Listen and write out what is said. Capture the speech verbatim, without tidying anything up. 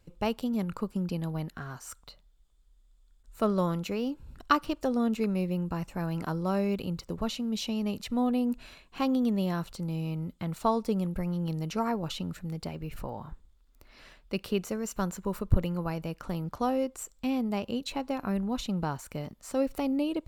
baking and cooking dinner when asked. For laundry, I keep the laundry moving by throwing a load into the washing machine each morning, hanging in the afternoon, and folding and bringing in the dry washing from the day before. The kids are responsible for putting away their clean clothes, and they each have their own washing basket, so if they need a